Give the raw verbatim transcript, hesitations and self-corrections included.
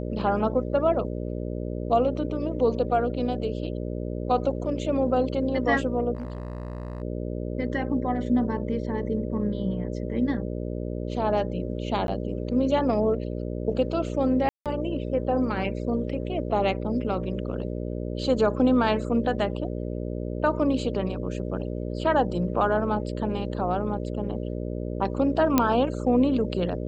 ধারণা করতে পারো? বলো তো, তুমি বলতে পারো কিনা দেখি। কতক্ষণ সে মোবাইলটা নিয়ে সেটা বসে বলো দেখি। সেটা এখন পড়াশোনা বাদ দিয়ে সারাদিন ফোন নিয়েই আছে, তাই না? সারাদিন সারাদিন তুমি জানো ওর ওকে তো ফোন দেওয়া হয়নি, সে তার মায়ের ফোন থেকে তার অ্যাকাউন্ট লগ ইন করে। সে যখনই মায়ের ফোনটা দেখে তখনই সেটা নিয়ে বসে পড়ে। সারাদিন পড়ার মাঝখানে, খাওয়ার মাঝখানে। এখন তার মায়ের ফোনই লুকিয়ে রাখে।